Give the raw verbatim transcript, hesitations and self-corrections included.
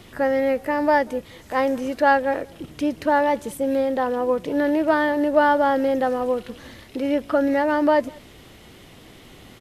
Kamene kambati kandi titwaga titwaga chisimenda maboto ino niba niba ba menda maboto ndiri komina kambati